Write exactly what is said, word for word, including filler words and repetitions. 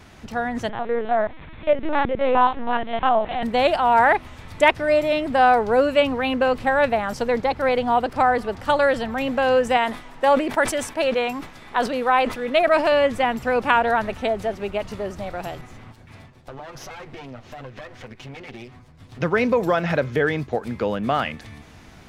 interns and others are kids who had a day off and wanted to help. And they are decorating the roving rainbow caravan. So they're decorating all the cars with colors and rainbows, and they'll be participating as we ride through neighborhoods and throw powder on the kids as we get to those neighborhoods. Alongside being a fun event for the community, the Rainbow Run had a very important goal in mind: